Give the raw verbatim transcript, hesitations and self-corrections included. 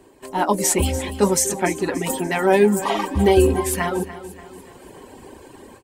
Uh, obviously, the horses are very good at making their own neighing sound.